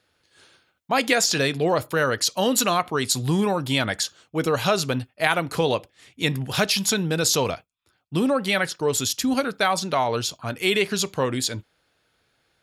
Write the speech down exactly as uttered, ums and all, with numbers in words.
My guest today, Laura Frerichs, owns and operates Loon Organics with her husband, Adam Kulip, in Hutchinson, Minnesota. Loon Organics grosses two hundred thousand dollars on eight acres of produce and